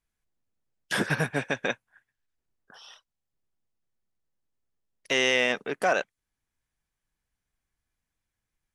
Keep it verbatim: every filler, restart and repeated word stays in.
É, cara,